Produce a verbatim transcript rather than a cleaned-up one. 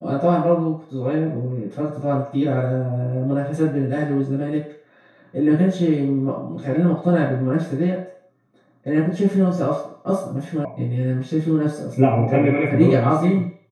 وأنا طبعًا برضه كنت صغير واتفرّجت طبعًا كتير على منافسات بين الأهلي والزمالك، اللي ما كانش م مخلّيني مقتنع بالمنافسة ديّة، إن أنا كنت شايف في منافسة أصلًا، أصلًا ما فيش م يعني أنا مش شايف في منافسة أصلًا، لأ، أنت وخلّي بالك الدوري فريق المصري عظيم